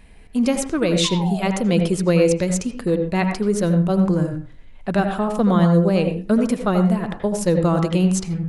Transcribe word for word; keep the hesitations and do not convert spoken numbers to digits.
In desperation, he had to make his way as best he could back to his own bungalow, about half a mile away, only to find that also barred against him.